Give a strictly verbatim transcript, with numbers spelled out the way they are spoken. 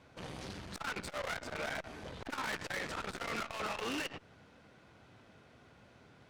Santo answered that, and I say, Santo, no, no, lit.